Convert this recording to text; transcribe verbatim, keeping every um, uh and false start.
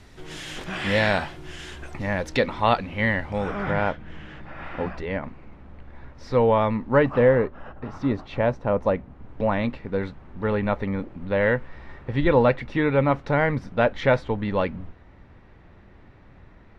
Yeah. Yeah, it's getting hot in here. Holy crap. Oh, damn. So, um, right there, you see his chest, how it's like blank. There's really nothing there. If you get electrocuted enough times, that chest will be like